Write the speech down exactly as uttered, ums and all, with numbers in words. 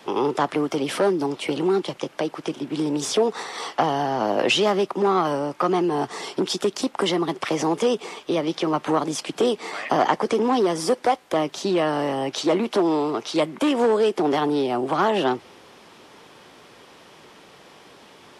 On t'a appelé au téléphone, donc tu es loin, tu as peut-être pas écouté le début de l'émission. Euh, j'ai avec moi euh, quand même euh, une petite équipe que j'aimerais te présenter et avec qui on va pouvoir discuter. Euh, à côté de moi, il y a The Pat qui euh, qui a lu ton, qui a dévoré ton dernier ouvrage.